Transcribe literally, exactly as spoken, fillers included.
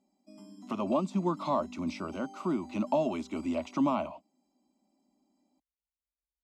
For the ones who work hard to ensure their crew can always go the extra mile.